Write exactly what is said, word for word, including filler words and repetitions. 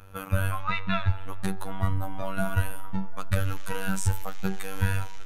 Los que comandamos la brea, pa' que lo crea hace falta que vea.